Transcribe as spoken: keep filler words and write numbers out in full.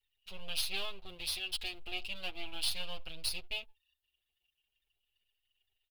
Formació en condicions que impliquin la violació del principi